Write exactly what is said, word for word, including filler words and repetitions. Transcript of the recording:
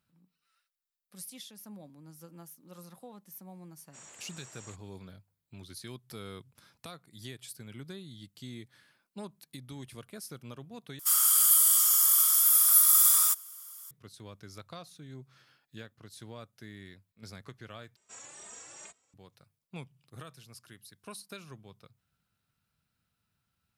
простіше самому, на, на, розраховувати самому на себе. Що для тебе головне в музиці? От так, є частина людей, які ну, от, ідуть в оркестр на роботу, працювати за касою, як працювати, не знаю, копірайт, робота. Ну, грати ж на скрипці. Просто теж робота.